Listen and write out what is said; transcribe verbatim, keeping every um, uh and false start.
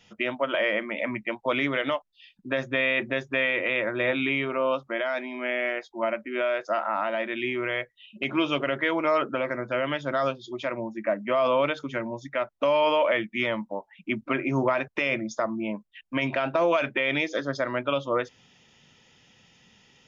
tiempo, en mi, en mi tiempo libre, ¿no? Desde, desde eh, leer libros, ver animes, jugar actividades a- a- al aire libre. Incluso creo que uno de los que no te había mencionado es escuchar música. Yo adoro escuchar música todo el tiempo y, pl- y jugar tenis también. Me encanta jugar tenis, especialmente los jueves